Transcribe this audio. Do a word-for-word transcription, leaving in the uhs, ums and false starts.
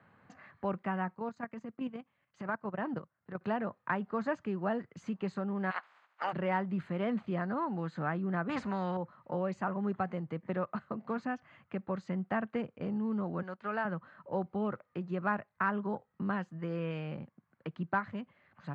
por cada cosa que se pide se va cobrando. Pero claro, hay cosas que igual sí que son una real diferencia, ¿no? Pues hay un abismo o, o es algo muy patente, pero cosas que por sentarte en uno o en otro lado o por llevar algo más de equipaje,